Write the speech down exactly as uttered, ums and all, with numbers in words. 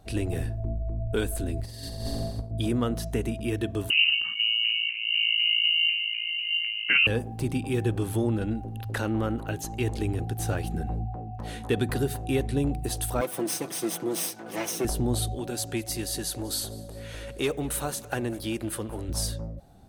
Erdlinge, Earthlings, jemand, der die Erde bewohnt. Die die Erde bewohnen, kann man als Erdlinge bezeichnen. Der Begriff Erdling ist frei von Sexismus, Rassismus oder Speziesismus. Er umfasst einen jeden von uns.